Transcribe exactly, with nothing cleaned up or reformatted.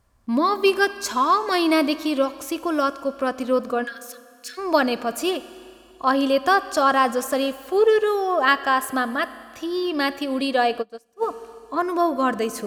म विगत छ महिनादेखि रक्सीको लतको प्रतिरोध गर्न सक्षम बनेपछि अहिले त चरा जसरी फुरुरु आकाशमा माथि माथि उडिरहेको जस्तो अनुभव गर्दैछु।